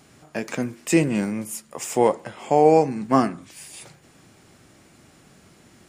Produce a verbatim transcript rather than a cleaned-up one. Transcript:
It continues for a whole month.